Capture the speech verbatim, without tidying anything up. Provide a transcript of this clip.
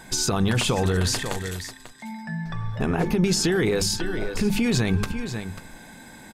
on your shoulders. And that can be serious, confusing,